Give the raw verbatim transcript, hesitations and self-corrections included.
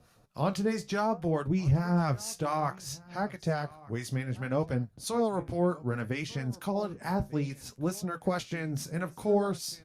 On today's job board, we have stocks, Hack Attack, Waste Management Open, Soil Report, renovations, college athletes, listener questions, and of course,